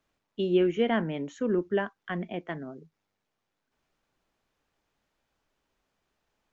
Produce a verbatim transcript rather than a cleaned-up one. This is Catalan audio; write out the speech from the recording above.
i lleugerament soluble en etanol.